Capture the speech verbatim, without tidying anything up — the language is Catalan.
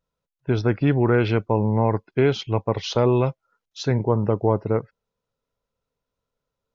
Des d'aquí voreja pel nord-est la parcel·la cinquanta-quatre.